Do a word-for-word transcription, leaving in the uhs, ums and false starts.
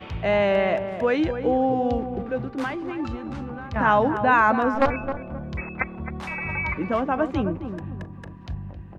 É, foi o, o produto mais vendido no Natal da Amazon. Então eu tava assim,